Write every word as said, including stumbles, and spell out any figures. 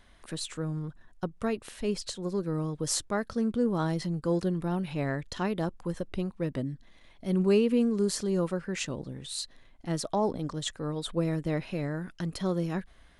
breakfast room, a bright-faced little girl with sparkling blue eyes and golden brown hair tied up with a pink ribbon and waving loosely over her shoulders, as all English girls wear their hair until they are